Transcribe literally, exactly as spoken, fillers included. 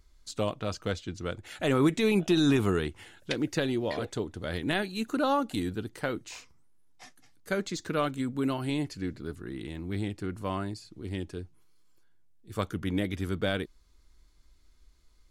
start to ask questions about it. Anyway, we're doing delivery. Let me tell you what I talked about here. Now, you could argue that a coach, coaches could argue we're not here to do delivery, Ian. We're here to advise. We're here to, if I could be negative about it,